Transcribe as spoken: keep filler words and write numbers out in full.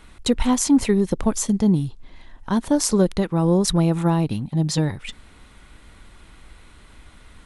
After passing through the Porte Saint-Denis, Athos looked at Raoul's way of riding and observed,